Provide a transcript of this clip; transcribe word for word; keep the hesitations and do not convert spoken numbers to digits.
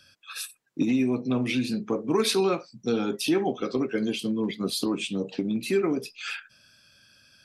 И вот нам жизнь подбросила э, тему, которую, конечно, нужно срочно откомментировать.